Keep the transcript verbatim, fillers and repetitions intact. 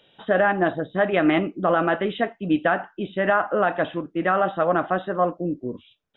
serà necessàriament de la mateixa activitat i serà la que sortirà a la segona fase del concurs.